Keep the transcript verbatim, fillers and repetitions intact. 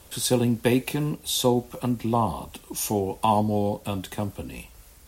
for selling bacon, soap and lard for Armour and Company.